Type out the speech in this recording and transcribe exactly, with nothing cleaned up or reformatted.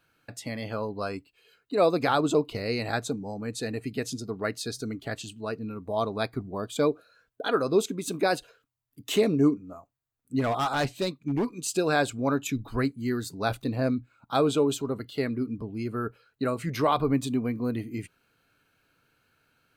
Tannehill, like, you know, the guy was okay and had some moments. And if he gets into the right system and catches lightning in a bottle, that could work. So I don't know. Those could be some guys. Cam Newton, though, you know, I, I think Newton still has one or two great years left in him. I was always sort of a Cam Newton believer. You know, if you drop him into New England, if, if